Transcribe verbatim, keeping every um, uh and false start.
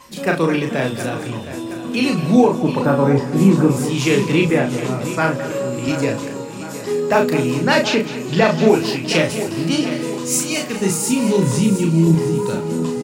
которые летают за окном. Или горку, по которой с визгом съезжают ребята на санках и едят. Так или иначе, для большей части людей снег — это символ зимнего уюта.